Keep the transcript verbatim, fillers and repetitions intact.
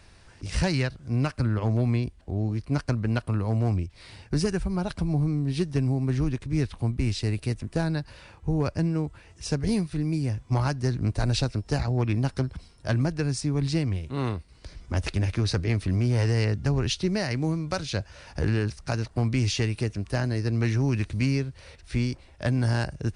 يخير النقل العمومي ويتنقل بالنقل العمومي. وزاد فما رقم مهم جدا هو مجهود كبير تقوم به الشركات نتاعنا، هو انه سبعين بالمئة معدل نتاع النشاط نتاعه هو للنقل المدرسي والجامعي. م. معناتها كي نحكيو سبعين بالمئة هذا دور اجتماعي مهم برشا قاعده تقوم به الشركات نتاعنا، اذا مجهود كبير في انها